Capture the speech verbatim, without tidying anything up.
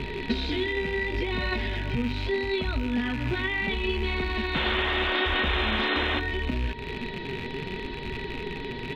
世界不是用来毁灭。